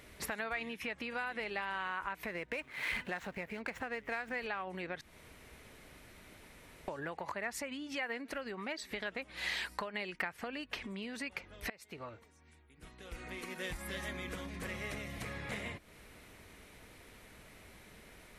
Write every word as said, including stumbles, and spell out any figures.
Esta nueva iniciativa de la A C D P, la asociación que está detrás de la Universidad, lo cogerá Sevilla dentro de un mes, fíjate, con el Catholic Music Festival. Y no te olvides de mi nombre.